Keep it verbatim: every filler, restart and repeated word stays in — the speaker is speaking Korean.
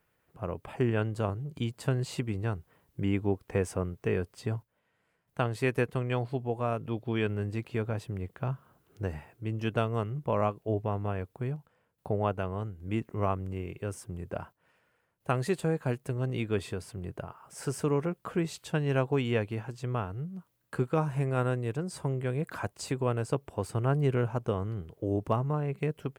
바로 팔 년 전 이천십이 년 미국 대선 때였지요. 당시의 대통령 후보가 누구였는지 기억하십니까? 네, 민주당은 버락 오바마였고요. 공화당은 밋 람니였습니다. 당시 저의 갈등은 이것이었습니다. 스스로를 크리스천이라고 이야기하지만 그가 행하는 일은 성경의 가치관에서 벗어난 일을 하던 오바마에게 투표를